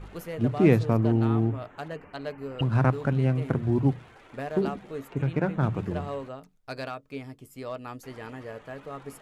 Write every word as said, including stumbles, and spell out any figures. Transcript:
उसे Gitu दबा ya, से उसका नाम selalu अलग-अलग लोग mengharapkan yang लेते हैं। terburuk. बहरहाल Itu आपको स्क्रीन kira-kira पे भी kenapa दिख tuh, रहा Bang? होगा, अगर आपके यहाँ किसी और नाम से जाना जाता है तो आप